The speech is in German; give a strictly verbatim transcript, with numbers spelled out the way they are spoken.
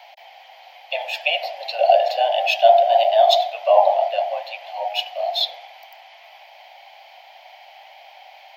Im Spätmittelalter entstand eine erste Bebauung an der heutigen Hauptstraße.